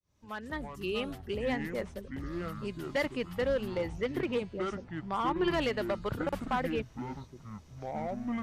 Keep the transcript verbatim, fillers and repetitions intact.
మన game play అంతే అసలు ఇద్దరికి ఇద్దరు లెజెండరీ గేమ్ ప్లే మామూలుగా లేదబ్బా బుర్ర పాడు గేమ్